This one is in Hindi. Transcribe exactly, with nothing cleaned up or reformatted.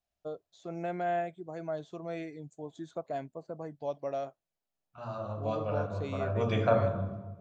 अ, सुनने में है कि भाई मैसूर में ये इंफोसिस का कैंपस है भाई, बहुत बड़ा। हाँ वो बहुत बड़ा है, बहुत बहुत सही बड़ा है, है वो देखने देखा में। मैंने।